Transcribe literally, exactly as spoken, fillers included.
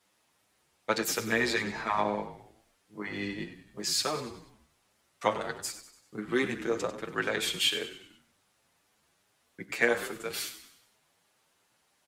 But it's amazing how we, with some products, we really build up a relationship. We care for them.